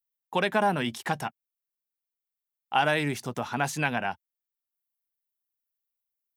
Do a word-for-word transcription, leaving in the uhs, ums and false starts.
これからの生き方。あらゆる人と話しながら